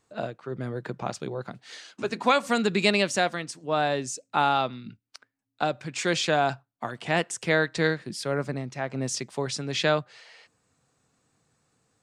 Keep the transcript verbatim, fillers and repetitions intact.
a crew member could possibly work on. But the quote from the beginning of Severance was um, uh, Patricia Arquette's character, who's sort of an antagonistic force in the show.